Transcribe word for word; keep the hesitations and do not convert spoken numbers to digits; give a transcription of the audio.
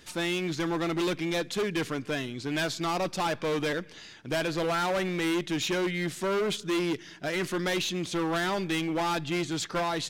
things, then we're going to be looking at two different things, and that's not a typo there. That is allowing me to show you first the uh, information surrounding why Jesus Christ